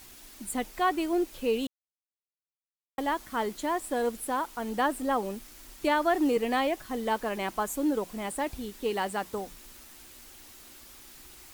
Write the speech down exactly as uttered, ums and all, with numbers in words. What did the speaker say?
झटका देऊन खेळी खालच्या सर्व्हचा अंदाज लावून त्यावर निर्णायक हल्ला करण्यापासून रोखण्यासाठी केला जातो.